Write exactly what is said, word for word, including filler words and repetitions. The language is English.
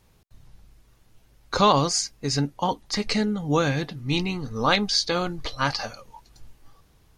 Kos is an Oktiteken word meaning limestone plateau.